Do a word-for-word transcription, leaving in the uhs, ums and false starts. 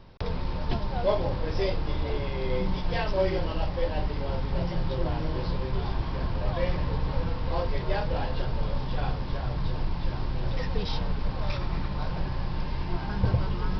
Comunque, senti, eh, ti chiamo io non appena arrivo a cellulare, adesso vedo studiare, va bene? Ok, ti abbraccio, ciao, ciao, ciao, ciao. Capisci?